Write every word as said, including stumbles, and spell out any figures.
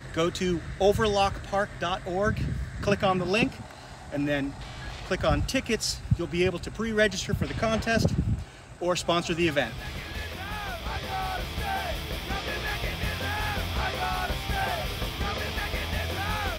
Go to overlock park dot org, click on the link, and then click on tickets. You'll be able to pre-register for the contest or sponsor the event.